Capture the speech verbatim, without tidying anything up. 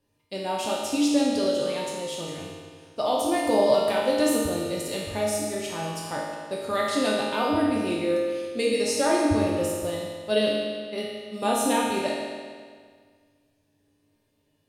and thou shalt teach them diligently unto thy children. The ultimate goal of godly discipline is to impress your child's heart. The correction of the outward behavior may be the starting point of discipline, but it, it must not be the